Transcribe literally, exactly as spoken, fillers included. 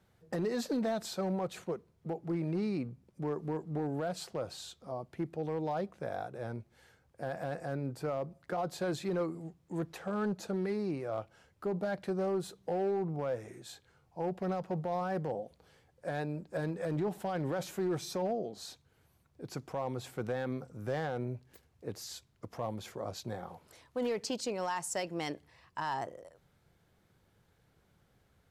And isn't that so much what, what we need? We're, we're, we're restless. Uh, people are like that. And, and uh, God says, you know, return to me. Uh, go back to those old ways. Open up a Bible. And, and, and you'll find rest for your souls. It's a promise for them then. It's a promise for us now. When you were teaching your last segment, uh,